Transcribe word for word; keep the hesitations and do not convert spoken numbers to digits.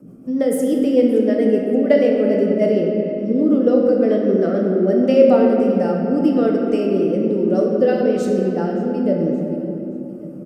ನನ್ನ ಸೀತೆಯನ್ನು ನನಗೆ ಕೂಡಲೇ ಕೊಡದಿದ್ದರೆ ಮೂರು ಲೋಕಗಳನ್ನು ನಾನು ಒಂದೇ ಬಾಣದಿಂದ ಬೂದಿ ಮಾಡುತ್ತೇನೆ ಎಂದು ರೌದ್ರಾವೇಶದಿಂದ ನುಡಿದನು.